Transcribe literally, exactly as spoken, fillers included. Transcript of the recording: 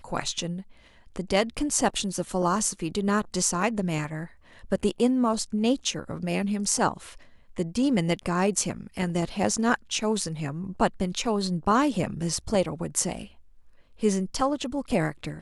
Question: the dead conceptions of philosophy do not decide the matter, but the inmost nature of man himself, the demon that guides him and that has not chosen him, but been chosen by him, as Plato would say. His intelligible character,